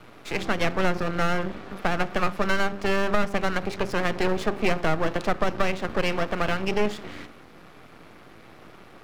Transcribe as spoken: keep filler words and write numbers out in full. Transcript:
és nagyjából azonnal felvettem a fonalat. Valószínűleg annak is köszönhető, hogy sok fiatal volt a csapatban, és akkor én voltam a rangidős.